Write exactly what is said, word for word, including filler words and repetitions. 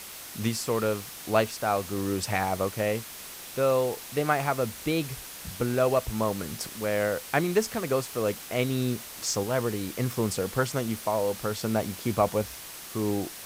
these sort of lifestyle gurus have, okay? They'll, they might have a big blow-up moment where, I mean, this kind of goes for, like, any celebrity, influencer, person that you follow, person that you keep up with who